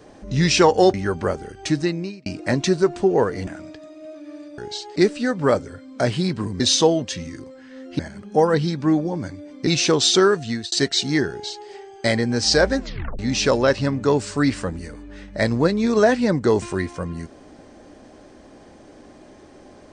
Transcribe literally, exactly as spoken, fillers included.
You shall open your brother to the needy and to the poor in hand. If your brother, a Hebrew, is sold to you, or a Hebrew woman, he shall serve you six years, and in the seventh you shall let him go free from you. And when you let him go free from you,